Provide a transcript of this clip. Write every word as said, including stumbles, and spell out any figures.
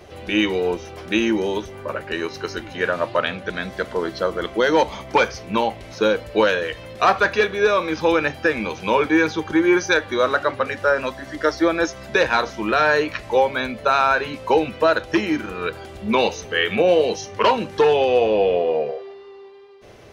vivos, vivos, para aquellos que se quieran aparentemente aprovechar del juego, pues no se puede. Hasta aquí el video, mis jóvenes tecnos. No olviden suscribirse, activar la campanita de notificaciones, dejar su like, comentar y compartir. ¡Nos vemos pronto!